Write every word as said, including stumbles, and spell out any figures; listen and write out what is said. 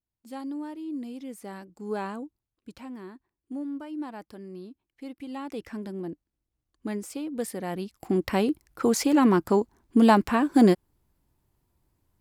जानुवारि नैरोजा गुआव बिथाङा मुम्बाइ माराथननि फिरफिला दैखांदोंमोन, मोनसे बोसोरारि खुंथाइ खौसे लामाखौ मुलाम्फा होनो।